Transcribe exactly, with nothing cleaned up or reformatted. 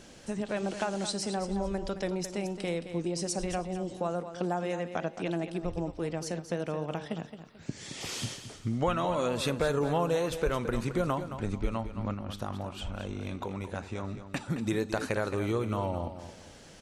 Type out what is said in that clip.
De cierre de mercado, no sé si en algún momento temiste en que pudiese salir algún jugador clave de para ti en el equipo, como pudiera ser Pedro Grajera. Bueno, siempre hay rumores, pero en principio no, en principio no. Bueno, estamos ahí en comunicación directa Gerardo y yo y no...